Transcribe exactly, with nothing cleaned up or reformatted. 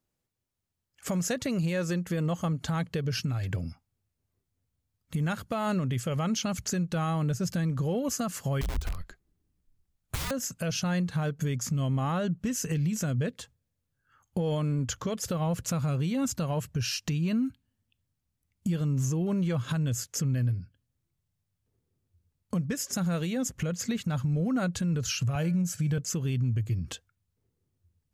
Vom Setting her sind wir noch am Tag der Beschneidung. Die Nachbarn und die Verwandtschaft sind da und es ist ein großer Freudentag. Alles erscheint halbwegs normal, bis Elisabeth und kurz darauf Zacharias darauf bestehen, ihren Sohn Johannes zu nennen. Und bis Zacharias plötzlich nach Monaten des Schweigens wieder zu reden beginnt.